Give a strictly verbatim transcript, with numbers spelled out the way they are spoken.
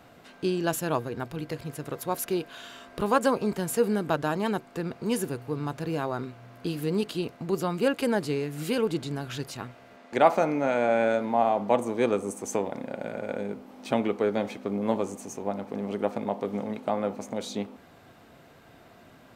i Laserowej na Politechnice Wrocławskiej prowadzą intensywne badania nad tym niezwykłym materiałem. Ich wyniki budzą wielkie nadzieje w wielu dziedzinach życia. Grafen ma bardzo wiele zastosowań. Ciągle pojawiają się pewne nowe zastosowania, ponieważ grafen ma pewne unikalne własności